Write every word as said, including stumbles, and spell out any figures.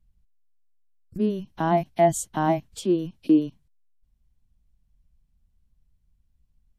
V I S I T E